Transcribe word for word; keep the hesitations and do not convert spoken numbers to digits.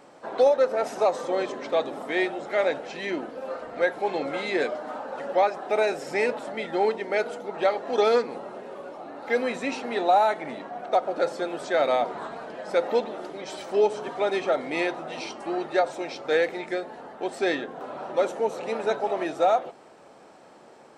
Todas essas ações que o Estado fez nos garantiu uma economia de quase trezentos milhões de metros cúbicos de água por ano. Porque não existe milagre que está acontecendo no Ceará. Isso é todo um esforço de planejamento, de estudo, de ações técnicas. Ou seja, nós conseguimos economizar